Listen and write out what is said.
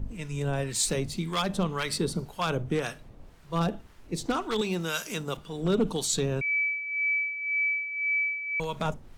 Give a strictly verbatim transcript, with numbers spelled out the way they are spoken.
in the United States. He writes on racism quite a bit, but it's not really in the in the political sense about